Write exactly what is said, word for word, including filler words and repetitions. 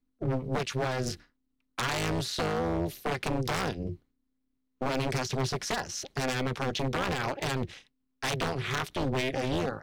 which was, I am so freaking done running customer success, and I'm approaching burnout, and I don't have to wait a year.